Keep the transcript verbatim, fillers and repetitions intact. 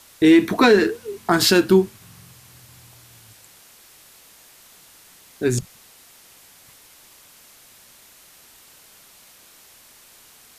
Et pourquoi un château? Vas-y.